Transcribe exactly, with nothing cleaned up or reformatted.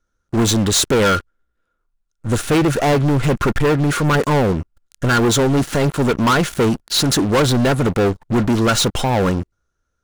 was in despair. The fate of Agnew had prepared me for my own, and I was only thankful that my fate, since it was inevitable, would be less appalling.